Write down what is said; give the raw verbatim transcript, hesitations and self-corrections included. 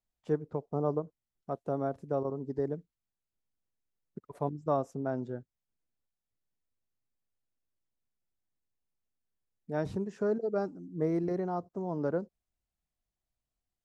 Bir toplanalım. Hatta Mert'i de alalım gidelim. Bir kafamız dağılsın bence. Yani şimdi şöyle ben maillerini attım onların.